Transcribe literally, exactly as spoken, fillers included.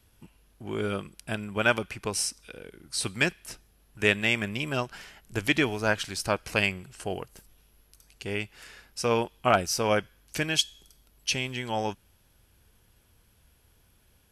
and whenever people uh, submit their name and email, the video will actually start playing forward. Okay, so all right, so I finished changing all of